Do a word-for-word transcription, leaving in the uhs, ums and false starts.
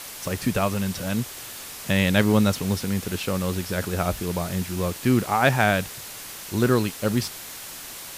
It's like two thousand ten. And everyone that's been listening to the show knows exactly how I feel about Andrew Luck. Dude, I had literally every